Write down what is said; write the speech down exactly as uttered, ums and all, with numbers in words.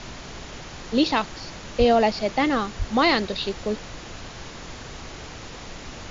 Lisaks ei ole see täna majanduslikult